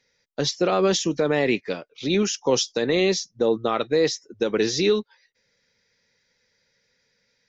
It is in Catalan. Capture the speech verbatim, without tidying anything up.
Es troba a Sud-amèrica: rius costaners del nord-est de Brasil.